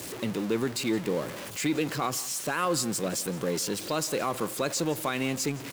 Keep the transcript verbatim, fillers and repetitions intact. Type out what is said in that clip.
and delivered to your door. Treatment costs thousands less than braces, plus they offer flexible financing